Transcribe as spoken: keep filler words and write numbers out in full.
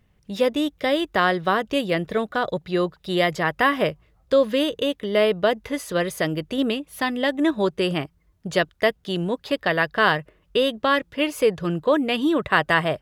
यदि कई तालवाद्य यंत्रों का उपयोग किया जाता है, तो वे एक लयबद्ध स्वर संगति में संलग्न होते हैं, जब तक कि मुख्य कलाकार एक बार फिर से धुन को नहीं उठाता है।